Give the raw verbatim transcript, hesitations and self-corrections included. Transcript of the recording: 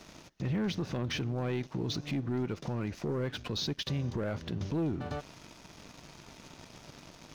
And here's the function y equals the cube root of quantity four x plus sixteen graphed in blue.